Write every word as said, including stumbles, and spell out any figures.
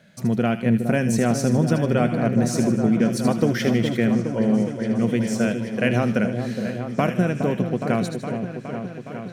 Modrák and Friends. Já jsem Honza Modrák a dnes si budu povídat s Matoušem Ježkem o novince Red Hunter. Partnerem tohoto podcastu